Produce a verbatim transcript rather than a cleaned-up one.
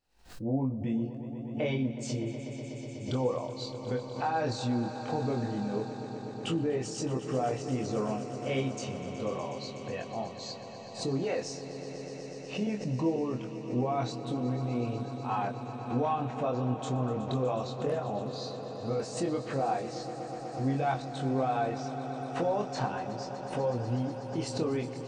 would be eighty dollars. But as you probably know, today's silver price is around eighteen dollars per ounce. So yes, if gold was to remain at one thousand two hundred dollars per ounce, the silver price will have to rise four times for the historic